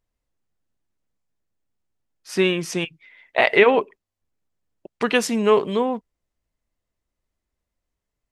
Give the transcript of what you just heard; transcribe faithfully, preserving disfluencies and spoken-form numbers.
Sim, sim. É, eu. Porque assim, no, no